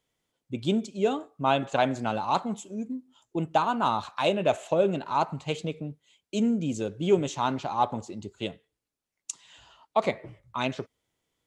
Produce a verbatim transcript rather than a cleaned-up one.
Beginnt ihr mal mit dreidimensionaler Atmung zu üben und danach eine der folgenden Atemtechniken in diese biomechanische Atmung zu integrieren. Okay, ein Schluck